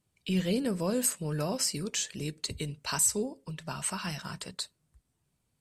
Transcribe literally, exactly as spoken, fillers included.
Irene Wolf-Molorciuc lebt in Passau und war verheiratet.